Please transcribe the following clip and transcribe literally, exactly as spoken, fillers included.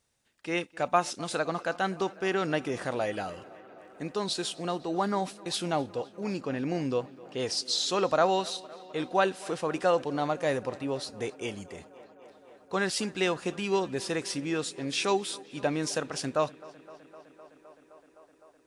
que capaz no se la conozca tanto, pero no hay que dejarla de lado. Entonces, un auto one-off es un auto único en el mundo, que es solo para vos, el cual fue fabricado por una marca de deportivos de élite, con el simple objetivo de ser exhibidos en shows y también ser presentados